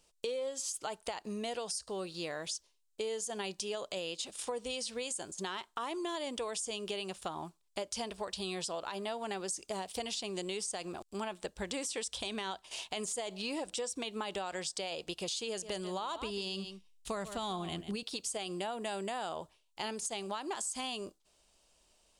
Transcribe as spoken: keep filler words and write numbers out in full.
is like that middle school years is an ideal age for these reasons. Now, I'm not endorsing getting a phone at ten to fourteen years old. I know when I was uh, finishing the news segment, one of the producers came out and said, you have just made my daughter's day because she has, has been, been lobbying, lobbying for a phone. phone. And we keep saying, no, no, no. And I'm saying, well, I'm not saying